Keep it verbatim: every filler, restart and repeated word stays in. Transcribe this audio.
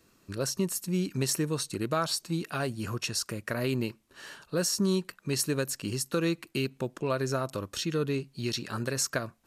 lesnictví, myslivosti, rybářství a jihočeské krajiny. Lesník, myslivecký historik i popularizátor přírody Jiří Andreska.